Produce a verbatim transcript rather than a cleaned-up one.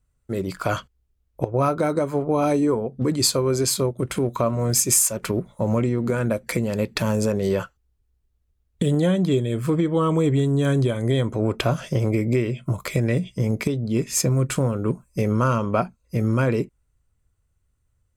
Amerika. Obwagaagavu bwayo bugisobozesa okutuuka mu nsi ssatu omuli Uganda, Kenya ne Tanzania. Ennyanja eno evubibwamu ebyennyanja ng'empuuta, engege, mukene, enkejje, ssemutundu, emmamba, emmale,